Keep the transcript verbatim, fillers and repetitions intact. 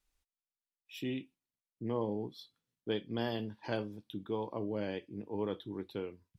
She knows that men have to go away in order to return.